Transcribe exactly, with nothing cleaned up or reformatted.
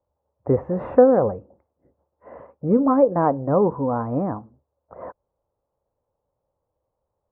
This is Shirley. You might not know who I am,